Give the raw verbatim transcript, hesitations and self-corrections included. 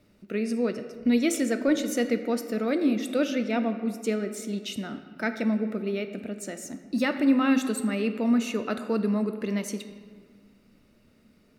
производят. Но если закончить с этой пост-иронией, что же я могу сделать лично? Как я могу повлиять на процессы? Я понимаю, что с моей помощью отходы могут приносить